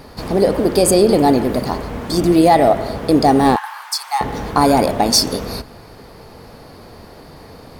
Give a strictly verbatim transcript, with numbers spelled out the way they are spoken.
ဒါပေမဲ့အခုလိုကယ်ဆယ်ရေးလုပ်ငန်းတွေလုပ်တဲ့အခါပြည်သူတွေကတော့အင်တာမန်ဂျင်းနဲ့အားရတဲ့အပိုင်းရှိတယ်